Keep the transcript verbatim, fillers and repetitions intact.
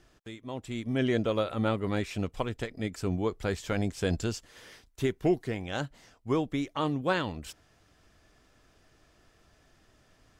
The multi-million dollar amalgamation of polytechnics and workplace training centres, Te Pūkenga, will be unwound.